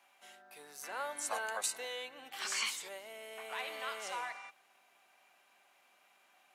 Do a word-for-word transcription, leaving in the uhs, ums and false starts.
It's not personal. Okay. I'm not sorry.